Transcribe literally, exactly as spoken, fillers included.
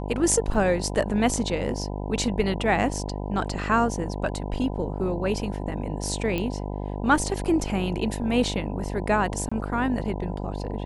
It was supposed that the messages, which had been addressed not to houses but to people who were waiting for them in the street, must have contained information with regard to some crime that had been plotted.